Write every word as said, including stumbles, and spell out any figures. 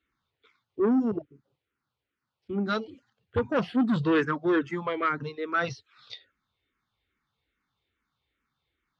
O, se não me engano, eu confundo os dois, né? O gordinho e o mais magrinho, né? Mas